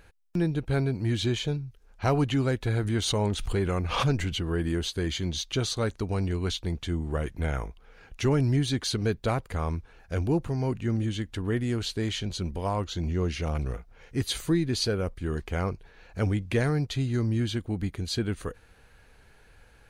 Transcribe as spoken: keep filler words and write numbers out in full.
An independent musician? How would you like to have your songs played on hundreds of radio stations just like the one you're listening to right now? Join music submit dot com and we'll promote your music to radio stations and blogs in your genre. It's free to set up your account, and we guarantee your music will be considered for